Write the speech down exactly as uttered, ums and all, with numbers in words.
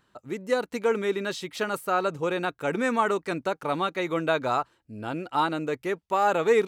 ವಿದ್ಯಾರ್ಥಿಗಳ್ ಮೇಲಿನ ಶಿಕ್ಷಣ ಸಾಲದ್ ಹೊರೆನ ಕಡ್ಮೆ ಮಾಡೋಕಂತ ಕ್ರಮ ಕೈಗೊಂಡಾಗ ನನ್ ಆನಂದಕ್ಕೆ ಪಾರವೇ ಇರ್ಲಿಲ್ಲ.